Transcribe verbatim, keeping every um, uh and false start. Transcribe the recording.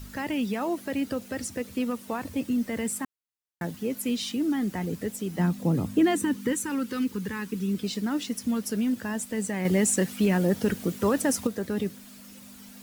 care i-a oferit o perspectivă foarte interesantă a vieții și mentalității de acolo. Inesa, te salutăm cu drag din Chișinău și îți mulțumim că astăzi ai ales să fii alături cu toți ascultătorii